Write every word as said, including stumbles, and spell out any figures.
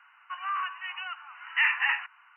啊，那个，哎哎。